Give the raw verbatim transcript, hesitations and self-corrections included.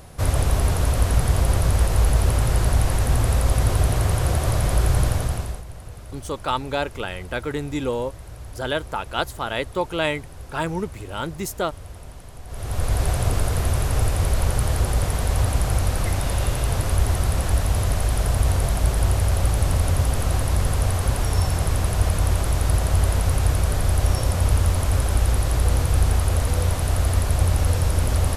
तुमचो कामगार क्लायंटाकडेन दिलो जाल्यार ताकाच फारायत तो क्लायंट काय म्हूण भिरांत दिसता.